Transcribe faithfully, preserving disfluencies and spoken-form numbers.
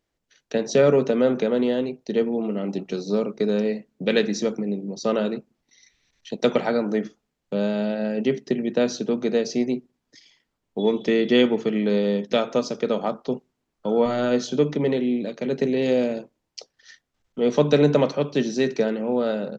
كان سعره تمام كمان، يعني تجيبه من عند الجزار كده ايه بلدي، سيبك من المصانع دي عشان تاكل حاجة نظيفة. فجبت البتاع السدوج ده يا سيدي، وقمت جايبه في ال- بتاع الطاسة كده وحطه. هو السدوج من الأكلات اللي هي ما يفضل إن أنت ما تحطش زيت، يعني هو